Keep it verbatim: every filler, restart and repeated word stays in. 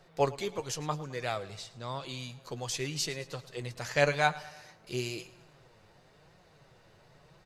¿Por qué? Porque son más vulnerables, ¿no? Y como se dice en, estos, en esta jerga, eh,